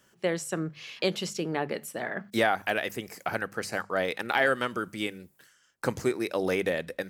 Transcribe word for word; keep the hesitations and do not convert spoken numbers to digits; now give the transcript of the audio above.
There's some interesting nuggets there. Yeah, I think one hundred percent right. And I remember being completely elated and